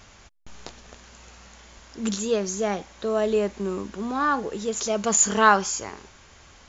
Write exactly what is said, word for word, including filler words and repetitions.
где взять туалетную бумагу если обосрался